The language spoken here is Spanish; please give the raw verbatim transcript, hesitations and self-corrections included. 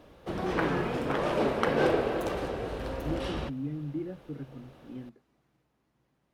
Recibió en vida su reconocimiento.